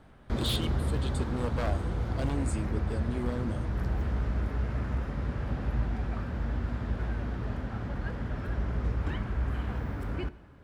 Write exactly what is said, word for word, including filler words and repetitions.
The sheep fidgeted nearby, uneasy with their new owner.